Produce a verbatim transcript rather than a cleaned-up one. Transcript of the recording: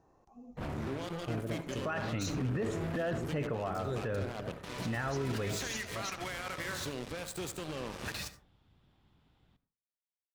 one hundred feet middle. Flashing. This does take a while, so now we wait. So you found a way out of here? Sylvester Stallone.